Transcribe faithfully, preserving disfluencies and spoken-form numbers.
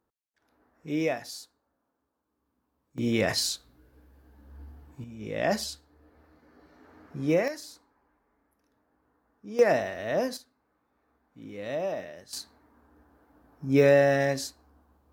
Yes. Yes. Yes. Yes. Yes. Yes. Yes.